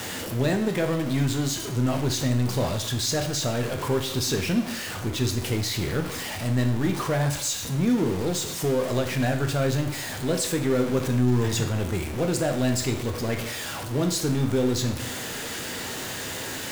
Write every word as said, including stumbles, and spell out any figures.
When the government uses the notwithstanding clause to set aside a court's decision, which is the case here, and then recrafts new rules for election advertising, let's figure out what the new rules are going to be. What does that landscape look like once the new bill is in?